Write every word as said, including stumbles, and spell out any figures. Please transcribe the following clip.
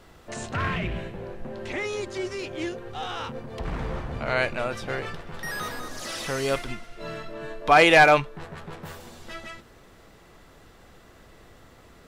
Alright, now let's hurry. Let's hurry up and bite at him.